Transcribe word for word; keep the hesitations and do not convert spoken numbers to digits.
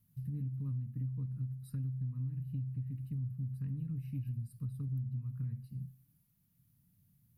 осуществили плавный переход от абсолютной монархии к эффективно функционирующей жизнеспособной демократии.